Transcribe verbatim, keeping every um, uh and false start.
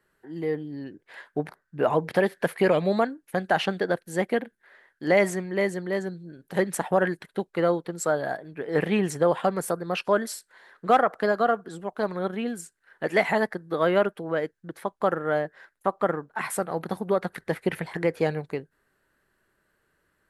لل... وب... أو بطريقة التفكير عموما. فانت عشان تقدر تذاكر لازم لازم لازم تنسى حوار التيك توك كده، وتنسى الريلز ده، وحاول ما تستخدمهاش خالص. جرب كده، جرب اسبوع كده من غير ريلز، هتلاقي حياتك اتغيرت وبقت بتفكر بتفكر احسن، او بتاخد وقتك في التفكير في الحاجات يعني وكده.